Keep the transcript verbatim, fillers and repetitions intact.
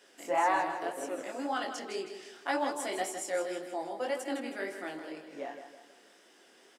Exactly. That's sort of, and we want it to be, I won't say necessarily informal, but it's going to be very friendly. Yeah.